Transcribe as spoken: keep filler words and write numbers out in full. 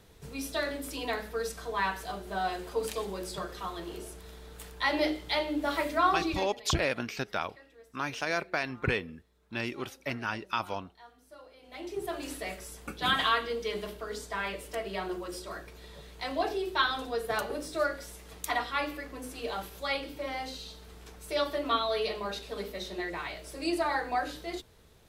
we started seeing our first collapse of the coastal wood store colonies. And, and the hydrology... Mae pob tref yn Llydaw, naill ai ar ben bryn, neu wrth enau afon. Um, so in nineteen seventy-six, John Ogden did the first diet study on the wood stork. And what he found was that wood storks had a high frequency of flagfish, sailfin molly, and marsh killifish in their diet. So these are marsh fish.